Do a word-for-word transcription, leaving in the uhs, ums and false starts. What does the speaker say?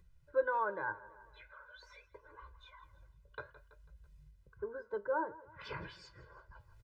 Banana. You will see the magic. It was the gun. Yes.